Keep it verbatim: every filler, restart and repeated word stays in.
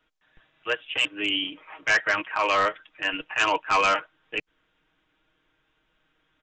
let's change the background color and the panel color.